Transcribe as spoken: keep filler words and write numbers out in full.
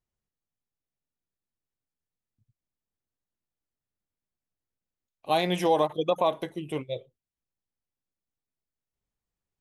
Aynı coğrafyada farklı kültürler.